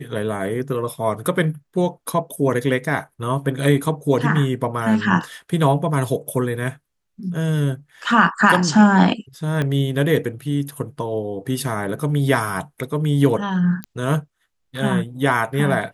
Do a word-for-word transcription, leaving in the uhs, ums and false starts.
หลายๆตัวละครก็เป็นพวกครอบครัวเล็กๆอ่ะเนาะเป็นไอ้ยครอบครัวที่ค่ะมีประมาณใช่ค่ะพี่น้องประมาณหกคนเลยนะอืมเออค่ะค่ะก็ใช่ใช่มีณเดชน์เป็นพี่คนโตพี่ชายแล้วก็มีหยาดแล้วก็มีหยดค่ะนะเออค่ะหยาดเนี่ยค่ะแหละ